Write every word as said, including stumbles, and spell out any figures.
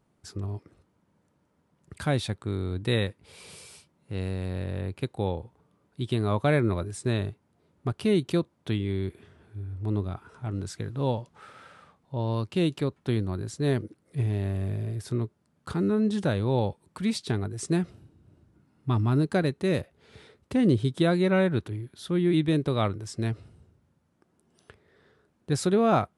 その解釈で、えー、結構意見が分かれるのがですね、まあ、軽挙というものがあるんですけれど、軽挙というのはですね、えー、その患難時代をクリスチャンがですね、まあ、免れて天に引き上げられるという、そういうイベントがあるんですね。でそれは